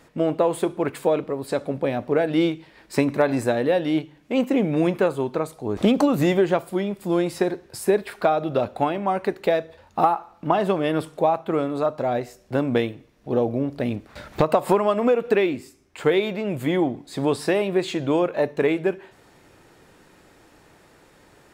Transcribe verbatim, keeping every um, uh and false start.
montar o seu portfólio para você acompanhar por ali, centralizar ele ali, entre muitas outras coisas. Inclusive, eu já fui influencer certificado da CoinMarketCap há mais ou menos quatro anos atrás também, por algum tempo. Plataforma número três, TradingView. Se você é investidor, é trader,